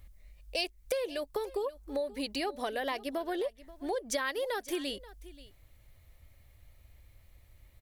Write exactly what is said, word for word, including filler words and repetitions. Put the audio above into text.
ଏତେ ଲୋକଙ୍କୁ ମୋ ଭିଡିଓ ଭଲ ଲାଗିବ ବୋଲି ମୁଁ ଜାଣି ନଥିଲି।